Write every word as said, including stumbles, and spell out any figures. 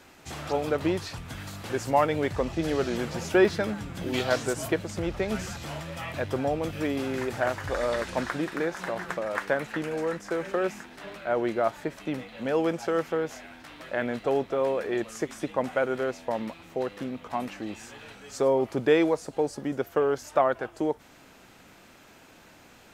From the beach, this morning we continue with the registration. We have the skippers meetings. At the moment we have a complete list of uh, ten female windsurfers. Uh, we got fifty male windsurfers, and in total it's sixty competitors from fourteen countries. So today was supposed to be the first start at two o'clock.